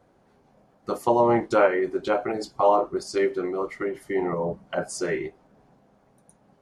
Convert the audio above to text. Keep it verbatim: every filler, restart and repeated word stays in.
The following day, the Japanese pilot received a military funeral at sea.